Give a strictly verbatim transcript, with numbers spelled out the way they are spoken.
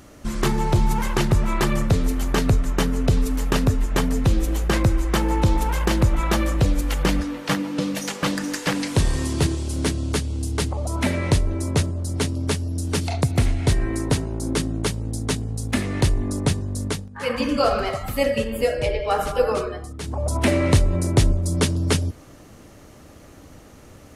Vendita gomme, servizio e deposito gomme.